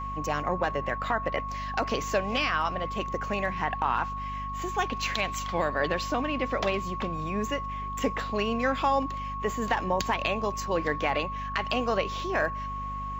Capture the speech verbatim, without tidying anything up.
down or whether they're carpeted. Okay, so now I'm going to take the cleaner head off. This is like a transformer. There's so many different ways you can use it to clean your home. This is that multi-angle tool you're getting. I've angled it here.